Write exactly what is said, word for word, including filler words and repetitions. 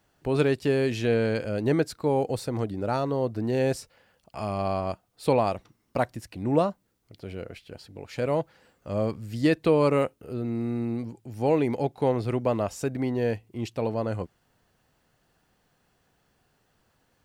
Pozriete, že Nemecko osem hodín ráno, dnes a solár prakticky nula, pretože ešte asi bolo šero. Vietor m, voľným okom zhruba na sedmine inštalovaného